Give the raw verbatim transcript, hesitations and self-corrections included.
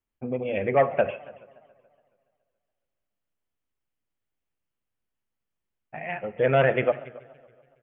भी नहीं है, हेलीकॉप्टर। एरोप्लेन और हेलीकॉप्टर।